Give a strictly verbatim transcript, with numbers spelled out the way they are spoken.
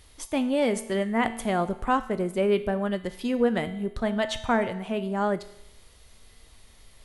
This thing is that in that tale the prophet is aided by one of the few women who play much part in the hagiology